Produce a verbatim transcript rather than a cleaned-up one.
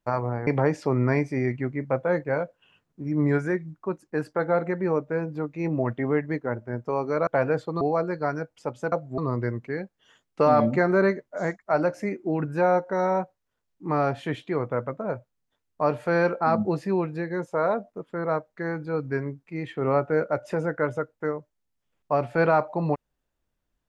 हाँ भाई भाई सुनना ही चाहिए, क्योंकि पता है क्या, ये म्यूजिक कुछ इस प्रकार के भी होते हैं जो कि मोटिवेट भी करते हैं। तो अगर आप पहले सुनो वो वाले गाने, सबसे आप वो सुनो दिन के, तो हम्म। आपके अंदर एक एक अलग सी ऊर्जा का म, सृष्टि होता है, पता है। और फिर आप उसी ऊर्जा के साथ फिर आपके जो दिन की शुरुआत है अच्छे से कर सकते हो। और फिर आपको